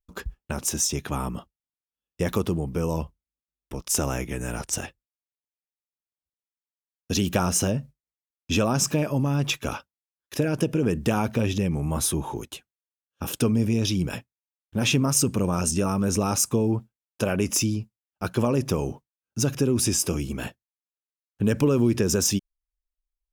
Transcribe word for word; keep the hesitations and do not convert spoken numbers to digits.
na cestě k vám. Jako tomu bylo po celé generace. Říká se, že láska je omáčka, která teprve dá každému masu chuť. A v tom my věříme. Naše maso pro vás děláme s láskou, tradicí a kvalitou, za kterou si stojíme. Nepolevujte ze svých